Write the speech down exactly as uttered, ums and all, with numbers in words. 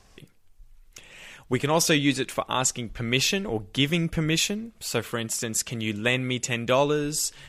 We can also use it for asking permission or giving permission. So for instance, can you lend me ten dollars?